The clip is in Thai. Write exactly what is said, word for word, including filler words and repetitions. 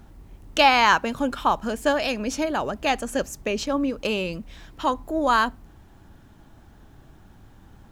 แกเป็นคนขอเพอร์เซอร์เองไม่ใช่เหรอว่าแกจะเสิร์ฟสเปเชียลมิลเองเพราะกลัว